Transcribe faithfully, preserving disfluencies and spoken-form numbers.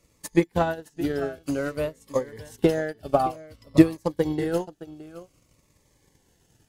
because, because you're nervous or you're scared about doing something new, something new.